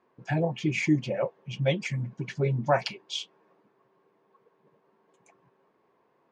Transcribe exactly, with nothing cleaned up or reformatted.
The penalty shootout is mentioned between brackets.